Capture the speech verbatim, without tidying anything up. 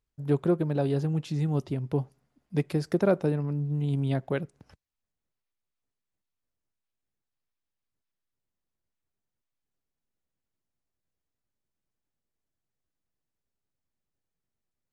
Yo creo que me la vi hace muchísimo tiempo. ¿De qué es que trata? Yo no- ni me acuerdo.